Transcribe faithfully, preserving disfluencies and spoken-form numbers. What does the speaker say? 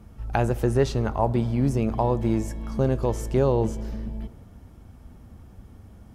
As a physician, I'll be using all of these clinical skills